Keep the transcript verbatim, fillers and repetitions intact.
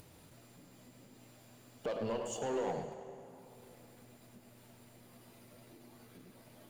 but not for long.